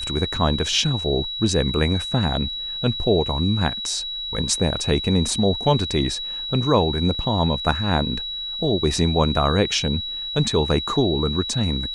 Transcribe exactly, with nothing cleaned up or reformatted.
with a kind of shovel resembling a fan and poured on mats, whence they are taken in small quantities and rolled in the palm of the hand, always in one direction, until they cool and retain the